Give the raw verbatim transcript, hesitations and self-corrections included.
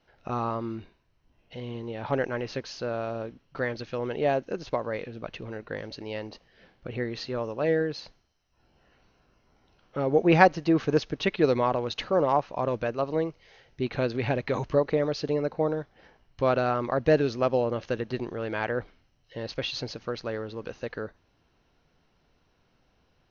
Um, and yeah, one hundred ninety-six uh, grams of filament. Yeah, that's about right. It was about two hundred grams in the end. But here you see all the layers. Uh, what we had to do for this particular model was turn off auto bed leveling because we had a GoPro camera sitting in the corner. But um, our bed was level enough that it didn't really matter, and especially since the first layer was a little bit thicker.